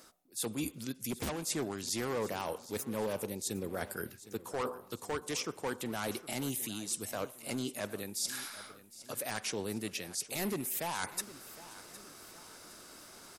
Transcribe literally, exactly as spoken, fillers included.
so we, the, the appellants here were zeroed out with no evidence in the record. The court, the court, district court denied any fees without any evidence of actual indigence. And in fact,